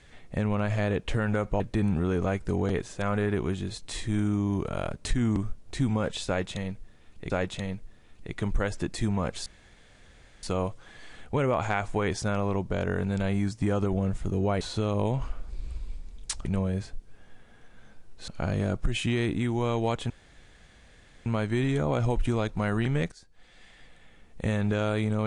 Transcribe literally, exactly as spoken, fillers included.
and when I had it turned up, I didn't really like the way it sounded. It was just too uh, too too much sidechain. Sidechain. It compressed it too much. So went about halfway. It sounded a little better, and then I used the other one for the white. So noise. So I uh, appreciate you uh, watching my video. I hope you like my remix, and uh, you know.